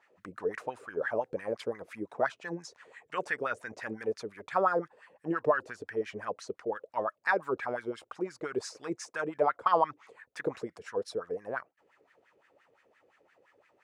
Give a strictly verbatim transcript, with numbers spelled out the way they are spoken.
We'll be grateful for your help in answering a few questions. It'll take less than ten minutes of your time, and your participation helps support our advertisers. Please go to slate study dot com to complete the short survey now.